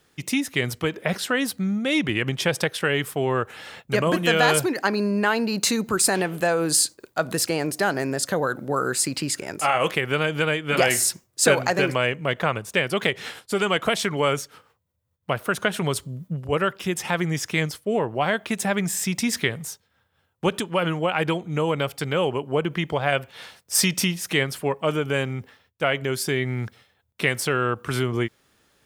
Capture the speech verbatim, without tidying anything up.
C T scans, but X-rays, maybe. I mean, chest X-ray for pneumonia. Yeah, but the vast majority, I mean, ninety-two percent of those of the scans done in this cohort were C T scans. Ah, okay. Then I then I then yes. I so then, I think then my my comment stands. Okay. So then my question was, my first question was, what are kids having these scans for? Why are kids having C T scans? What do I mean? What I don't know enough to know, but what do people have C T scans for other than diagnosing cancer, presumably?